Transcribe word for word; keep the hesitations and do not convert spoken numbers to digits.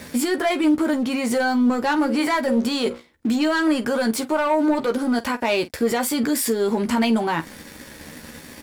बियो ड्राइभिं फोरोंगिरिजों मोगा-मोगि जादों दि बियो आंनि गोरोन्थिफोराव मदद होनो थाखाय थोजासे गोसो हमथानाय नङा।